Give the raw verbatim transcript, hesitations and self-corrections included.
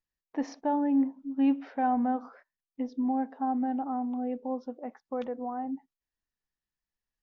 The spelling "Liebfraumilch" is more common on labels of exported wine.